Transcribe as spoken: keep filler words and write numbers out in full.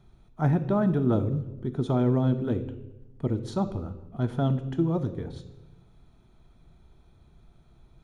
I had dined alone because I arrived late, but at supper I found two other guests.